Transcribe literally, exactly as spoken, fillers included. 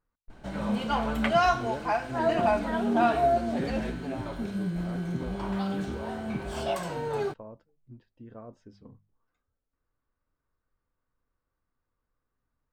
네가 먼저 하고 가는 반대로 가는 거야. Fahrt in die Radsaison.